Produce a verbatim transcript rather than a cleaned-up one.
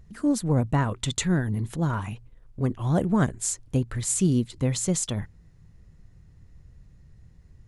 eagles were about to turn and fly, when all at once they perceived their sister.